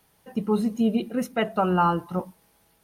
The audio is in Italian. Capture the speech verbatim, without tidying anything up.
positivi rispetto all'altro.